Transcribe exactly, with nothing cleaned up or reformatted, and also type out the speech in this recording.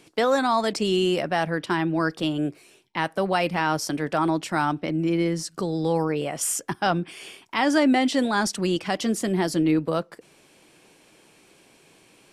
spilling all the tea about her time working at the White House under Donald Trump, and it is glorious. Um, as I mentioned last week, Hutchinson has a new book